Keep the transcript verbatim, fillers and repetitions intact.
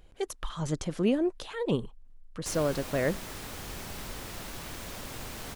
It's positively uncanny, Priscilla declared.